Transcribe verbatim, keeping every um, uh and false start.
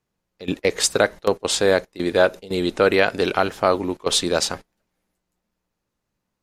El extracto posee actividad inhibitoria del alfa-glucosidasa.